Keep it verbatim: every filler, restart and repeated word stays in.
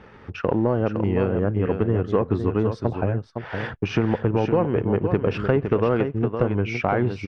ان شاء الله يا ابني، يعني ربنا يرزقك الذريه الصالحه يعني. مش الم- الموضوع م- م- ما تبقاش خايف لدرجه ان انت مش عايز